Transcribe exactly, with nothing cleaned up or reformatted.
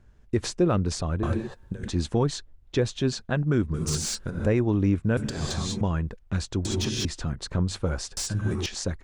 If still undecided, note his voice, gestures, and movements. They will leave no doubt in your mind as to which of these types comes first and which second.